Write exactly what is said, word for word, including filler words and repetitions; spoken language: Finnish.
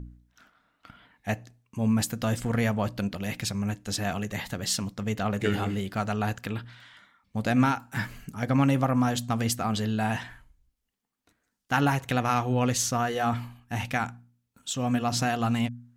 Et mun mielestä toi Furia-voitto nyt oli ehkä semmoinen, että se oli tehtävissä, mutta Vitality Kyllä. ihan liikaa tällä hetkellä. Mutta en mä, aika moni varmaan just Navista on silleen tällä hetkellä vähän huolissaan ja ehkä Suomi-laseella, niin